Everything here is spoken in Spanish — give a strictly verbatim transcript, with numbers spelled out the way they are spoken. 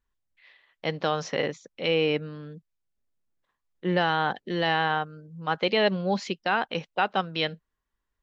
Entonces, em, la, la materia de música está también.